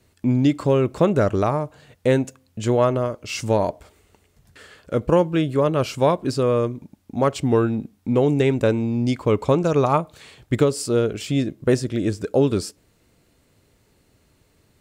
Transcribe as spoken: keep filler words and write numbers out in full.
Nicole Konderla and Joanna Schwab. Uh, probably Joanna Schwab is a much more known name than Nicole Konderla, because uh, she basically is the oldest